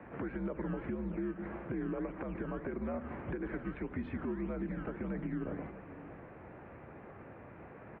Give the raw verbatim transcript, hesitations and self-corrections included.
pues en la promoción de, de la lactancia materna, del ejercicio físico y una alimentación equilibrada.